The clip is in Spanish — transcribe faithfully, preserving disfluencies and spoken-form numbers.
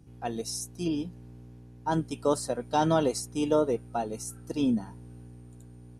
al estilo antico cercano al estilo de Palestrina.